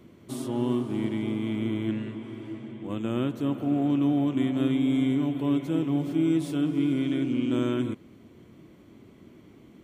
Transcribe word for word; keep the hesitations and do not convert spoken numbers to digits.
الصابرين ولا تقولوا لمن يقتل في سبيل الله